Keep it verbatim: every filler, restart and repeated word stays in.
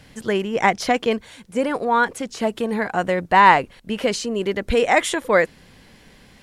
This lady at check-in didn't want to check in her other bag because she needed to pay extra for it.